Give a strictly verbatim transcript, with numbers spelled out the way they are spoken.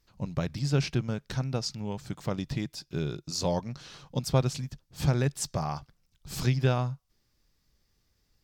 Und bei dieser Stimme kann das nur für Qualität äh, sorgen. Und zwar das Lied Verletzbar. Frida